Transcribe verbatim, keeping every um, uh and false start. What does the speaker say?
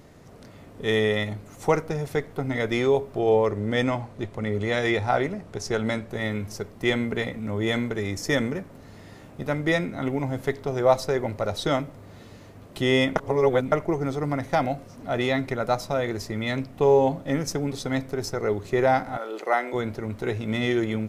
Eh, fuertes efectos negativos por menos disponibilidad de días hábiles, especialmente en septiembre, noviembre y diciembre, y también algunos efectos de base de comparación que, por los cálculos que nosotros manejamos, harían que la tasa de crecimiento en el segundo semestre se redujera al rango entre un tres coma cinco y un